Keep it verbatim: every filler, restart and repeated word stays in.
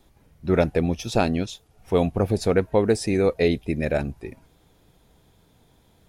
Durante muchos años, fue un profesor empobrecido e itinerante.